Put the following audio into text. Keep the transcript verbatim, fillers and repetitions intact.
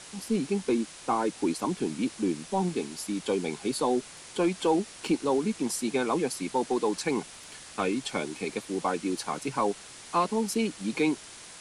公司已經被大陪審團以聯邦刑事罪名起訴。最早揭露呢件事嘅《紐約時報》報導稱，喺長期嘅腐敗調查之後，亞當斯已經